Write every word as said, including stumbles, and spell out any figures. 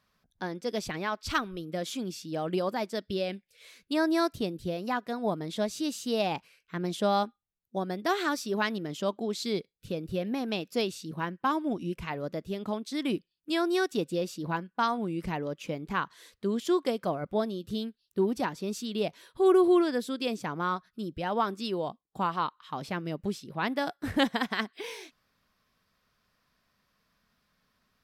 嗯，这个想要唱名的讯息哦，留在这边。妞妞甜甜要跟我们说谢谢，他们说我们都好喜欢你们说故事，甜甜妹妹最喜欢包姆与凯罗的天空之旅，妞妞姐姐喜欢包姆与凯罗全套，读书给狗儿波尼听，独角仙系列，呼噜呼噜的书店小猫，你不要忘记我（括号好像没有不喜欢的）